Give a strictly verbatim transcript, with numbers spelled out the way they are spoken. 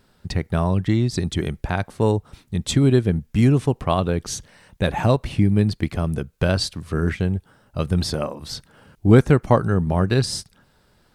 technologies into impactful, intuitive, and beautiful products that help humans become the best version of themselves. With her partner Mardis,